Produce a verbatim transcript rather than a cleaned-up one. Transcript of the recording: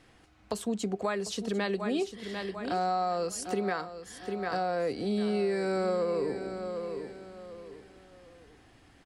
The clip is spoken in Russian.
по сути, буквально с четырьмя людьми, э, с тремя, с тремя. Э, и...